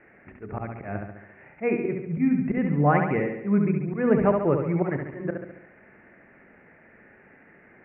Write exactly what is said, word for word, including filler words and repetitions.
the podcast. Hey, if you did like it, it would be really helpful if you want to send us